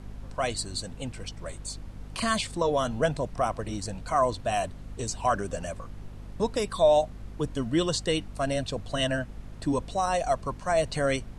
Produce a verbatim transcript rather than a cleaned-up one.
prices and interest rates. Cash flow on rental properties in Carlsbad is harder than ever. Book a call with the Real Estate Financial Planner to apply our proprietary